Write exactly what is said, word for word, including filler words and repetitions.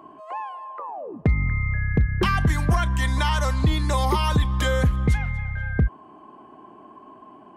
I've been working, I don't need no holiday.